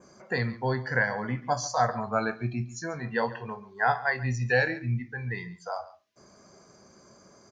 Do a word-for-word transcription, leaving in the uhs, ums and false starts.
Nel frattempo i creoli passarono dalle petizioni di autonomia ai desideri di indipendenza.